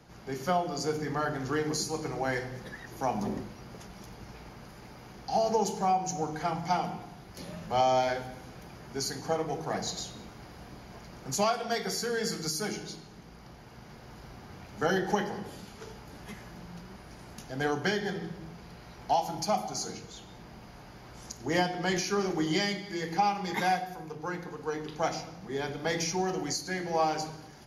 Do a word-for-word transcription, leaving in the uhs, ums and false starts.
They felt as if the American dream was slipping away from them. All those problems were compounded by this incredible crisis. And so I had to make a series of decisions very quickly. And they were big and often tough decisions. We had to make sure that we yanked the economy back from the brink of a Great Depression. We had to make sure that we stabilized